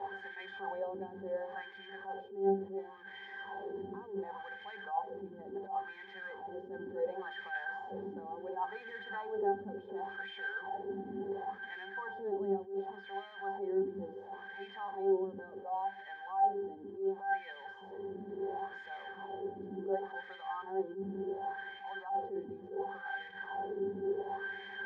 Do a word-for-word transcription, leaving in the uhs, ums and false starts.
Make sure we all got there. Thank you, Coach Smith. Yeah. I never would have played golf if he hadn't talked me into it in his seventh grade English class. So I would not be here today without Coach Smith for sure. And unfortunately, I wish Mister Love was here because he taught me more about golf and life than anybody else. So I'm grateful for the honor and all the opportunities that were provided.